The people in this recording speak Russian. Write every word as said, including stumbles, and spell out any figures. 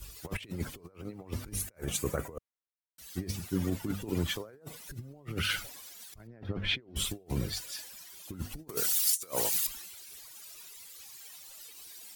вообще никто даже не может представить, что такое. Если ты был культурный человек, ты можешь понять вообще условность культуры в целом.